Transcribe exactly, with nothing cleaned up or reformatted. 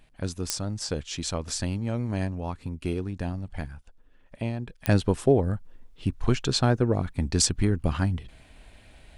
As the sun set, she saw the same young man walking gaily down the path, and, as before, he pushed aside the rock and disappeared behind it.